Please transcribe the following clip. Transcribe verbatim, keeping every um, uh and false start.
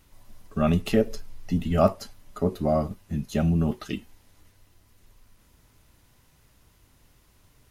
Ranikhet, Didihat, Kotwal and Yamunotri.